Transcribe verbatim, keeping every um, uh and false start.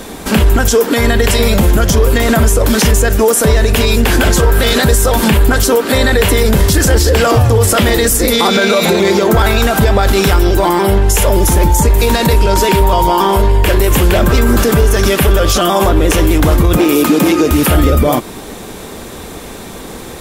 Not choking at the thing, not choking at me something. She said, "Those are the king." Not choking at the something, not choking at the thing. She said she love those are medicine. And I love the way you wind up your body and gone. So sexy in the clothes that you are on. Tell you full of beauty, and you full of charm. I say you are good, good, good from your bum.